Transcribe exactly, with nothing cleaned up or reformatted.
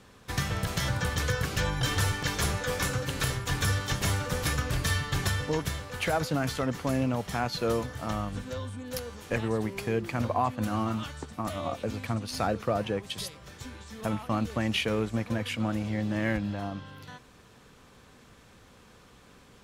Well, Travis and I started playing in El Paso um, everywhere we could, kind of off and on, uh, as a kind of a side project, just having fun, playing shows, making extra money here and there. And um,